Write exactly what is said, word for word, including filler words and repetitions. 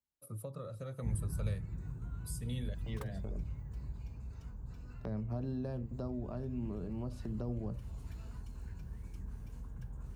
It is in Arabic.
في الفترة الأخيرة كان مسلسلات، السنين الأخيرة يعني. مثلا. تمام، هل اللاعب دو هل الم- الممثل دوت